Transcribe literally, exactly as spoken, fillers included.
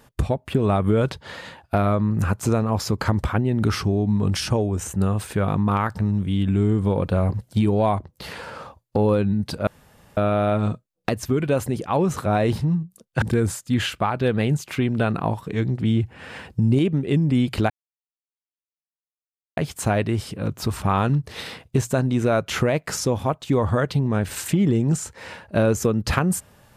popular wird, ähm, hat sie dann auch so Kampagnen geschoben und Shows, ne, für Marken wie Löwe oder Dior. Und äh, als würde das nicht ausreichen, dass die Sparte Mainstream dann auch irgendwie neben Indie gleichzeitig äh, zu fahren, ist dann dieser Track So Hot You're Hurting My Feelings, äh, so ein Tanz